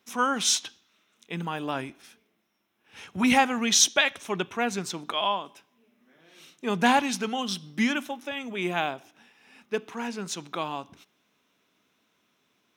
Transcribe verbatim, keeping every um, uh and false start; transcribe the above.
first in my life. We have a respect for the presence of God. You know, that is the most beautiful thing we have. The presence of God.